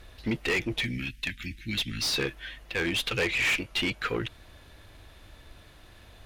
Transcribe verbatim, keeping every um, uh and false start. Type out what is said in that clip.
Miteigentümer der Konkursmasse der österreichischen Teekol